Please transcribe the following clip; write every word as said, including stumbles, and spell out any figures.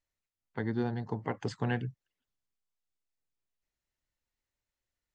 para que tú también compartas con él.